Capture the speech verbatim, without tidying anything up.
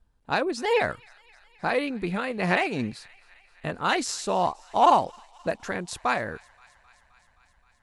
I was there, hiding behind the hangings, and I saw all that transpired.